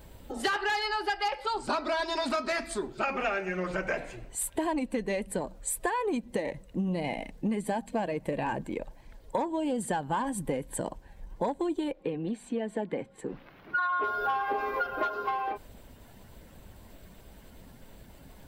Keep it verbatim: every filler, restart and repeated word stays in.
Zabranjeno za decu! Zabranjeno za decu! Zabranjeno za decu! Stanite, deco, stanite! Ne, ne zatvarajte radio. Ovo je za vas, deco. Ovo je emisija za decu.